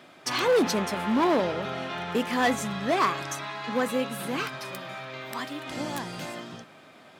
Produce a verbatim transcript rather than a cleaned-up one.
intelligent of Mole, because that was exactly what it was.